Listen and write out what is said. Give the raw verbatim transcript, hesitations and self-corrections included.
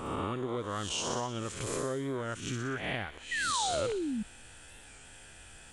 I wonder whether I'm strong enough to throw you after your hat, she said.